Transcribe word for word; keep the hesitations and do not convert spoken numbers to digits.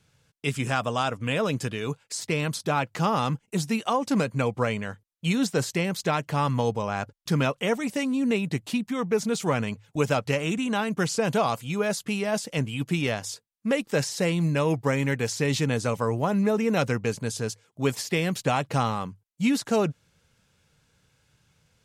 If you have a lot of mailing to do, Stamps dot com is the ultimate no-brainer. Use the Stamps dot com mobile app to mail everything you need to keep your business running with up to eighty-nine percent off U S P S and U P S. Make the same no-brainer decision as over one million other businesses with Stamps dot com. Use code